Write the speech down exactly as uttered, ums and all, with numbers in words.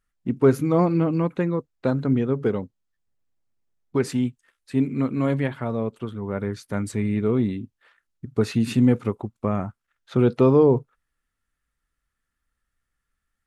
Y pues no, no, no tengo tanto miedo, pero pues sí, sí, no, no he viajado a otros lugares tan seguido y, y pues sí, sí me preocupa, sobre todo